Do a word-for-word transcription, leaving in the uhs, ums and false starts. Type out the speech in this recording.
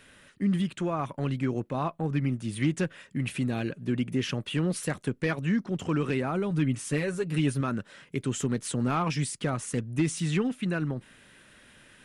Une victoire en Ligue Europa en deux mille dix-huit, une finale de Ligue des Champions, certes perdue contre le Real en deux mille seize. Griezmann est au sommet de son art jusqu'à cette décision finalement.